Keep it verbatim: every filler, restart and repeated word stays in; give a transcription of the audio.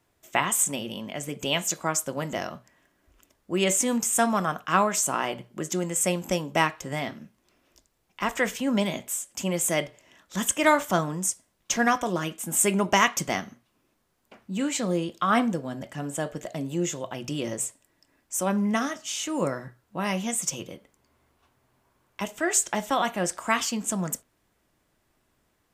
fascinating as they danced across the window. We assumed someone on our side was doing the same thing back to them. After a few minutes, Tina said, "Let's get our phones, turn out the lights, and signal back to them." Usually, I'm the one that comes up with unusual ideas, so I'm not sure why I hesitated. At first, I felt like I was crashing someone's